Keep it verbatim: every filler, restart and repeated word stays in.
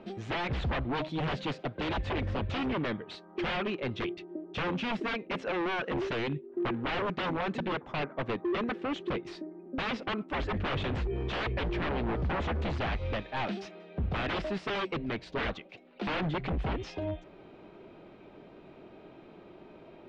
Zach Squad Wiki has just updated to include two new members, Charlie and Jade. Don't you think it's a little insane? But why would they want to be a part of it in the first place? Based on first impressions, Jade and Charlie were closer to Zach than Alex. That is to say, it makes logic. Aren't you convinced?